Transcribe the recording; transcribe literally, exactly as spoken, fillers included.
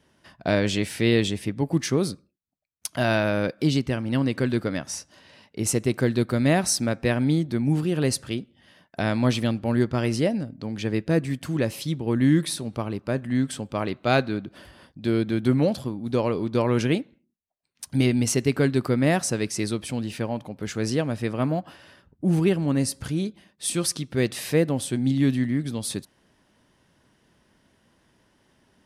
Euh, j'ai fait, j'ai fait beaucoup de choses euh, et j'ai terminé en école de commerce. Et cette école de commerce m'a permis de m'ouvrir l'esprit. Euh, moi, je viens de banlieue parisienne, donc j'avais pas du tout la fibre luxe. On parlait pas de luxe, on parlait pas de, de, de, de montres ou, d'horlo- ou d'horlogerie. Mais, mais cette école de commerce, avec ses options différentes qu'on peut choisir, m'a fait vraiment ouvrir mon esprit sur ce qui peut être fait dans ce milieu du luxe, dans ce